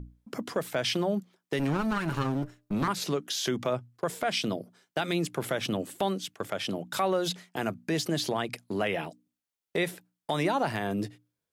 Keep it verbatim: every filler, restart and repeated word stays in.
professional, then your online home must look super professional. That means professional fonts, professional colors, and a business-like layout. If, on the other hand,